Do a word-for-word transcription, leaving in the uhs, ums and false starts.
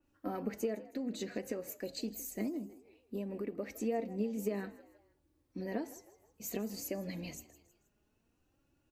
А Бахтияр тут же хотел вскочить с сани. Я ему говорю: Бахтияр, нельзя. Он раз и сразу сел на место.